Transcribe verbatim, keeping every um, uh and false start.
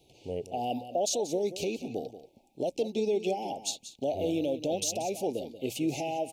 Right. Um, also very capable. Let them do their jobs. Let, you know, don't stifle them. If you have